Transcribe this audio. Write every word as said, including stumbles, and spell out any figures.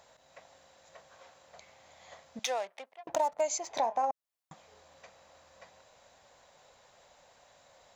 джой ты прям краткая сестра таланта